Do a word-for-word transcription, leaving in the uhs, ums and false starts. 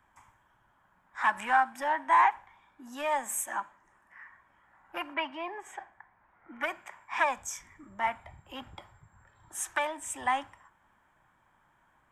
Have you observed that? Yes, it begins with H, but it spells like